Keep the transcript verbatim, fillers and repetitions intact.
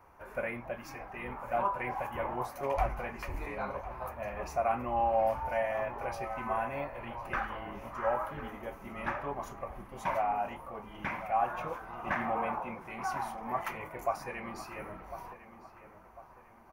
trenta di settembre, dal trenta di agosto al tre di settembre. Eh, saranno tre, tre settimane ricche di, di giochi, di divertimento, ma soprattutto sarà ricco di, di calcio e di momenti intensi, insomma, che, che passeremo insieme.